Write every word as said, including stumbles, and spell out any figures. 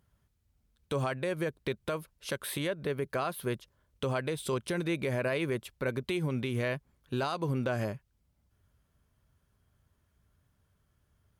ਤੁਹਾਡੇ ਵਿਅਕਤਿਤਵ ਸ਼ਖਸੀਅਤ ਦੇ ਵਿਕਾਸ ਵਿੱਚ, ਤੁਹਾਡੇ ਸੋਚਣ ਦੀ ਗਹਿਰਾਈ ਵਿੱਚ ਪ੍ਰਗਤੀ ਹੁੰਦੀ ਹੈ, ਲਾਭ ਹੁੰਦਾ ਹੈ।